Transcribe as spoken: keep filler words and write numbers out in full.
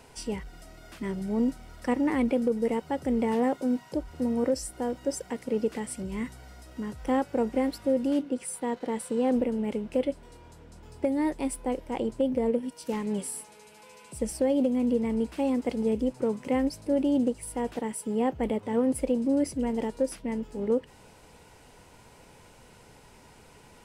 Indonesia. Namun, karena ada beberapa kendala untuk mengurus status akreditasinya, maka program studi Diksatrasia bermerger dengan S T K I P Galuh Ciamis. Sesuai dengan dinamika yang terjadi program studi Diksatrasia pada tahun seribu sembilan ratus sembilan puluh